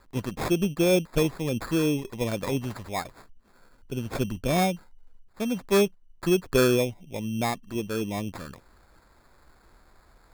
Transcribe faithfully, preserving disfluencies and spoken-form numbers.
If it should be good, faithful, and true, it will have ages of life. But if it should be bad, from its birth to its burial will not be a very long journey.